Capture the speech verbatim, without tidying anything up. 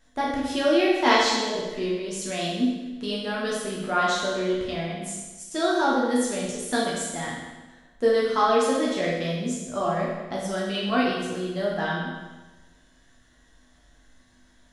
That peculiar fashion of the previous reign, the enormously broad-shouldered appearance, still held in this reign to some extent, though the collars of the jerkins, or, as one may more easily know them,